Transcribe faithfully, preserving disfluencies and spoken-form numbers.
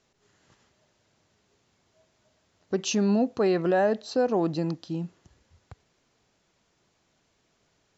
почему появляются родинки